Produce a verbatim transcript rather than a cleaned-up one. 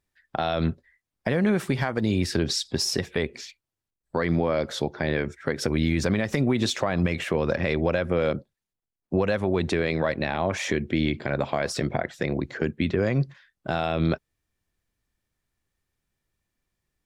Um, I don't know if we have any sort of specific frameworks or kind of tricks that we use. I mean, I think we just try and make sure that, hey, whatever whatever we're doing right now should be kind of the highest impact thing we could be doing. Um,